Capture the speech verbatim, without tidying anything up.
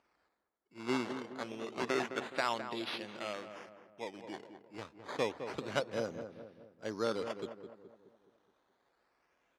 moving. I mean, it, it is the foundation of what we do. Yeah. So to that end, I read a